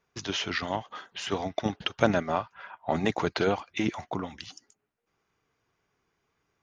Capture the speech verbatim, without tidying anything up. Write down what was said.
de ce genre se rencontrent au Panama, en Équateur et en Colombie.